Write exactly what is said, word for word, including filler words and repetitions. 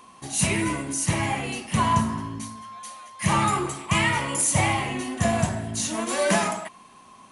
You take up, come and take the trouble.